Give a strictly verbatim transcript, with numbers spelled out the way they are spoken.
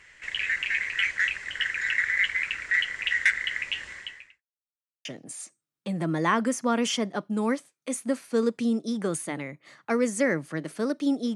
In the Malagos watershed up north is the Philippine Eagle Center, a reserve for the Philippine eagle.